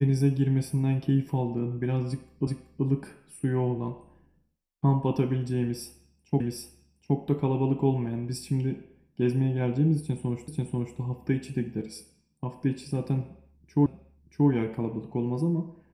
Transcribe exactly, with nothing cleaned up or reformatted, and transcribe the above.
denize girmesinden keyif aldığın, birazcık ılık, ılık suyu olan, kamp atabileceğimiz, çok çok da kalabalık olmayan, biz şimdi gezmeye geleceğimiz için sonuçta için sonuçta hafta içi de gideriz. Hafta içi zaten çoğu çoğu yer kalabalık olmaz ama